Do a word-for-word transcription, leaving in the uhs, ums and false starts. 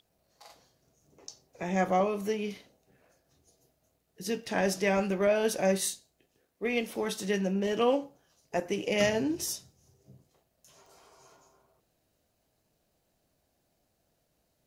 I have all of the zip ties down the rows. I reinforced it in the middle at the ends.